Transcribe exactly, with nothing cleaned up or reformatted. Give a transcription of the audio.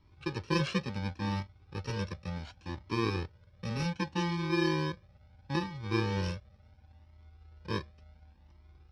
ちょっと詳しいこと僕分からなかったんですけど、南極は、えどういう